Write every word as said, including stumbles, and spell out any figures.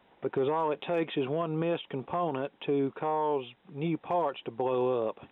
because all it takes is one missed component to cause new parts to blow up.